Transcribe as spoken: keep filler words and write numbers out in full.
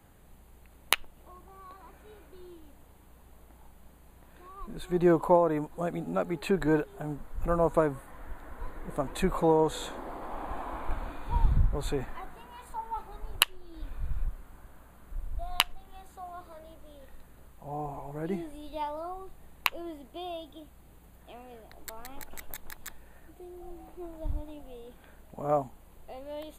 This video quality might be not be too good. I'm, I don't know if I've if I'm too close. We'll see. I think I saw a honeybee. Yeah, I think I saw a honeybee. Oh, already? It was yellow. It was big. And it was black. I think it was a honeybee. Wow. I really